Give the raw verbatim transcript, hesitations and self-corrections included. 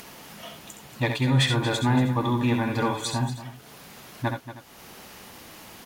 jakiego się doznaje po długiej wędrówce, na